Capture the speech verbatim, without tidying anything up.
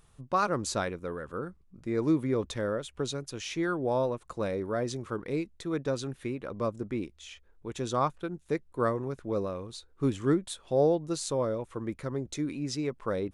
Bottom side of the river, the alluvial terrace presents a sheer wall of clay rising from eight to a dozen feet above the beach, which is often thick grown with willows, whose roots hold the soil from becoming too easy a prey